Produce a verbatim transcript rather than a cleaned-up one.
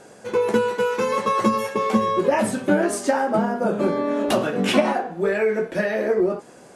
That's the first time I've ever heard of a cat wearing a pair of